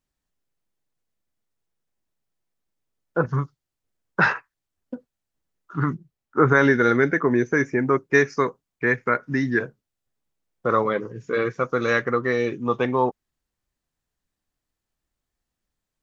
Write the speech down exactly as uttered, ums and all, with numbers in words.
O sea, literalmente comienza diciendo queso, quesadilla. Pero bueno, ese- esa pelea creo que no tengo.